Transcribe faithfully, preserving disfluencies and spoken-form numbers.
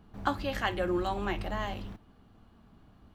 โอเคค่ะเดี๋ยวหนูลองใหม่ก็ได้